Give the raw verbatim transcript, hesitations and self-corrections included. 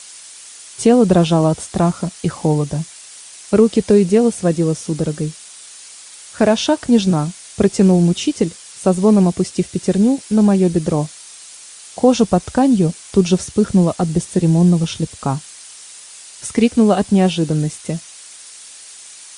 Тело дрожало от страха и холода. Руки то и дело сводило судорогой. «Хороша княжна», – протянул мучитель, со звоном опустив пятерню на мое бедро. Кожа под тканью тут же вспыхнула от бесцеремонного шлепка. Вскрикнула от неожиданности.